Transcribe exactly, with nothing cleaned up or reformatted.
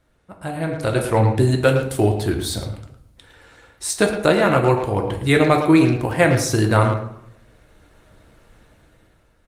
är hämtade från Bibel tvåtusen. Stötta gärna vår podd genom att gå in på hemsidan